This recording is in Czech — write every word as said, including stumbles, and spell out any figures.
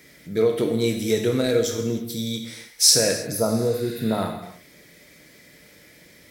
Bylo to u něj vědomé rozhodnutí se zaměřit na